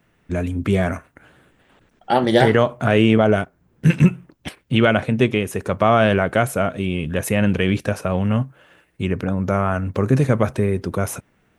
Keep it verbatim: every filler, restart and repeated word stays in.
la limpiaron. Ah, mirá. Pero ahí iba la, iba la gente que se escapaba de la casa y le hacían entrevistas a uno y le preguntaban, ¿por qué te escapaste de tu casa?